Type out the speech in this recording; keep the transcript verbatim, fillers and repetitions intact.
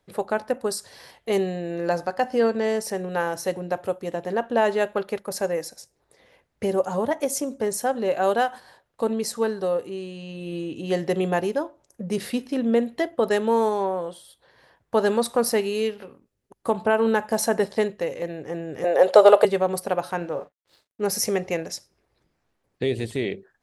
enfocarte pues en las vacaciones, en una segunda propiedad en la playa, cualquier cosa de esas. Pero ahora es impensable. Ahora, con mi sueldo y, y el de mi marido, difícilmente podemos, podemos conseguir comprar una casa decente en, en- en- en todo lo que llevamos trabajando. No sé si me entiendes. Sí, sí, sí.